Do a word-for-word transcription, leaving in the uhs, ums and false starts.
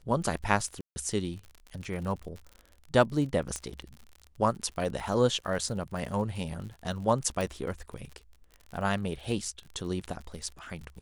Once I passed through the city, Adrianople, doubly devastated, once by the hellish arson of my own hand, and once by the earthquake, and I made haste to leave that place behind me.